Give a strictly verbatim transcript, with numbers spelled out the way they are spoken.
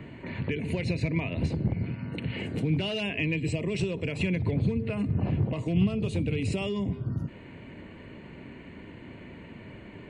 de las Fuerzas Armadas, fundada en el desarrollo de operaciones conjuntas bajo un mando centralizado